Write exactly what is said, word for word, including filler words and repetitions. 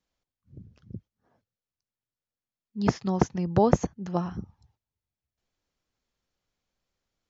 несносный босс два